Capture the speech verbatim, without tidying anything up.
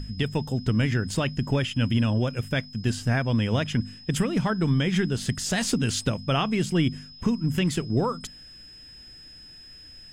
difficult to measure. It's like the question of, you know, what effect did this have on the election? It's really hard to measure the success of this stuff, but obviously Putin thinks it works.